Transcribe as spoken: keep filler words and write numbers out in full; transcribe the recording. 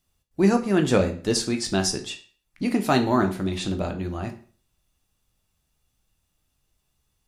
We hope you enjoyed this week's message. You can find more information about New Life